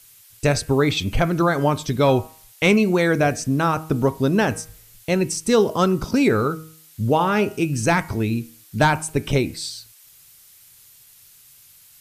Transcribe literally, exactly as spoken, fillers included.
desperation. Kevin Durant wants to go anywhere that's not the Brooklyn Nets. And it's still unclear why exactly that's the case.